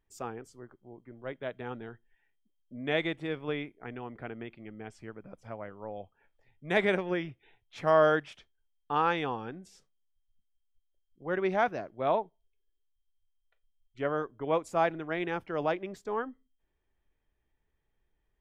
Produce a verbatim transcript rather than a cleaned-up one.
science. We're, we can write that down there. Negatively, I know I'm kind of making a mess here, but that's how I roll. Negatively charged ions. Where do we have that? Well, do you ever go outside in the rain after a lightning storm?